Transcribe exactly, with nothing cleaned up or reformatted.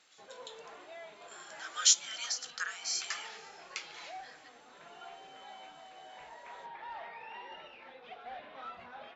Домашний арест, вторая серия.